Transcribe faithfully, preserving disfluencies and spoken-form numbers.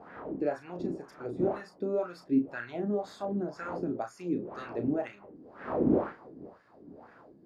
Tras muchas explosiones, todos los kryptonianos son lanzados al vacío, donde mueren.